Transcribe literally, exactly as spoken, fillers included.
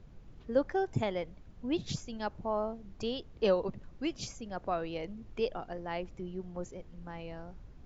Local talent. Which Singapore dead eh, which Singaporean dead or alive do you most admire?